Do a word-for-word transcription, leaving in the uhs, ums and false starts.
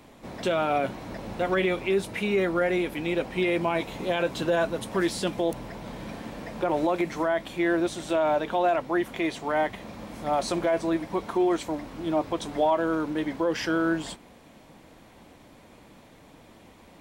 uh, that radio is P A ready. If you need a P A mic added to that, that's pretty simple. Got a luggage rack here. This is uh, they call that a briefcase rack. Uh, some guys will even put coolers for, you know, put some water, maybe brochures.